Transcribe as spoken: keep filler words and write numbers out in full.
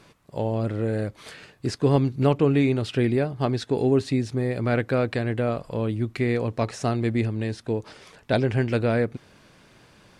और इसको हम नॉट ओनली इन ऑस्ट्रेलिया, हम इसको ओवरसीज़ में अमेरिका, कनाडा और यूके और पाकिस्तान में भी हमने इसको टैलेंट हंट लगाए।